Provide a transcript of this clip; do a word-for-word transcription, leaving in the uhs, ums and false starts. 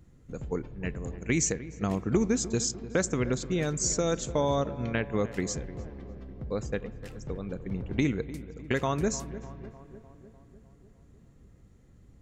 the full network reset. Now to do this, just press the Windows key and search for network reset. First setting is the one that we need to deal with. So click on this.